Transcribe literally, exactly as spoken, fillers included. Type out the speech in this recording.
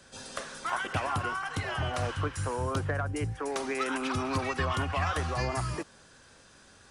Eh, questo si era detto che non, non lo potevano fare, dovevano aspettare.